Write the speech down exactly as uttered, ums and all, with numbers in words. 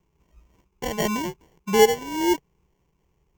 धेरै